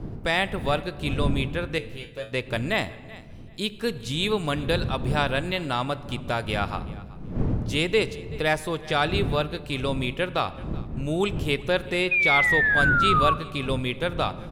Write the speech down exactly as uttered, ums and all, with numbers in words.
पैंठ वर्ग किलोमीटर दे खेतर दे कन्नै इक जीवमंडल अभयारण्य नामत कीता गेआ हा, जेह्‌दे च त्रै सौ चालीं वर्ग किलोमीटर दा मूल खेतर ते चार सौ पंजी वर्ग किलोमीटर दा